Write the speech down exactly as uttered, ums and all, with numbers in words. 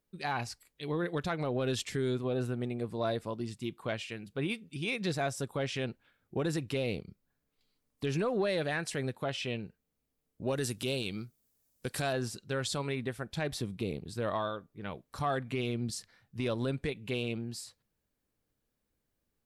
ask, we're, we're talking about what is truth, what is the meaning of life, all these deep questions. But he, he just asked the question, what is a game? There's no way of answering the question, what is a game? Because there are so many different types of games. There are, you know, card games, the Olympic Games.